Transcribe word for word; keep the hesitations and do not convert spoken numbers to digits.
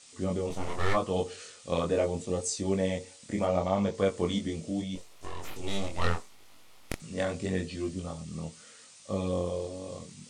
Prima abbiamo parlato uh, della consolazione prima alla mamma e poi a Polibio, in cui comunque neanche nel giro di un anno. Uh,